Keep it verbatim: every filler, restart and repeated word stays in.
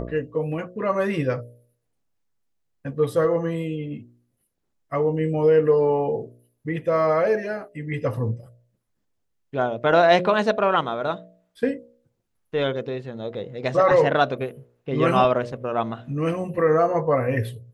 que como es pura medida, entonces hago mi, hago mi modelo vista aérea y vista frontal. Claro, pero es con ese programa, ¿verdad? Sí. Sí, lo que estoy diciendo, ok. Es que hace, claro, hace rato que, que no yo no abro ese programa. No es un programa para eso.